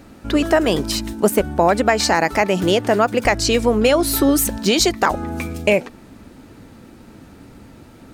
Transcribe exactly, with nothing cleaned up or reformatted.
gratuitamente. Você pode baixar a caderneta no aplicativo Meu SUS Digital. É